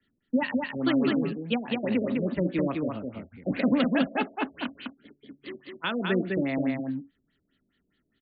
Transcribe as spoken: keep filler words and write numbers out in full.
Yeah, yeah, please, please. Yeah, yeah, we'll, we'll, we'll take you off the hook here. I'm a big fan.